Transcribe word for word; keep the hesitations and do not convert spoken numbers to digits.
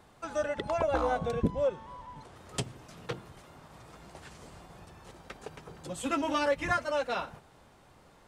The Red Bull, the Red Bull. Masuda Mubarak Kira Tanaka.